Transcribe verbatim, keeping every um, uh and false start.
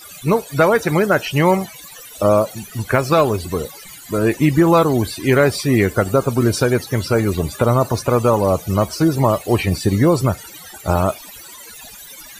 Ну, давайте мы начнем, э, казалось бы, и Беларусь, и Россия когда-то были Советским Союзом. Страна пострадала от нацизма очень серьезно.